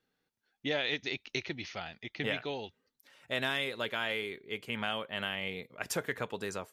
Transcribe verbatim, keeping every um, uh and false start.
Yeah, it, it it could be fine. It could yeah. be gold. And I like I it came out and I I took a couple days off